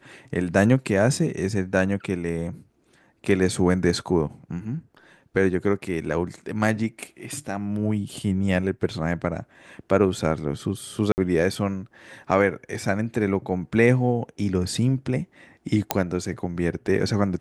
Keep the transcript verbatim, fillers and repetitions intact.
El daño que hace es el daño que le, que le suben de escudo. Ujú. Pero yo creo que la ult- Magic está muy genial el personaje para, para usarlo. Sus, sus habilidades son, a ver, están entre lo complejo y lo simple. Y cuando se convierte, o sea, cuando